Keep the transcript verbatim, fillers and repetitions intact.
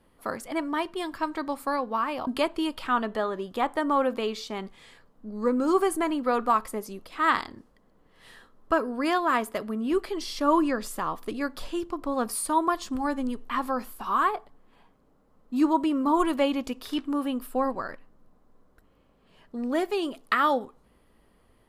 first. And it might be uncomfortable for a while. Get the accountability, get the motivation, remove as many roadblocks as you can. But realize that when you can show yourself that you're capable of so much more than you ever thought, you will be motivated to keep moving forward. Living out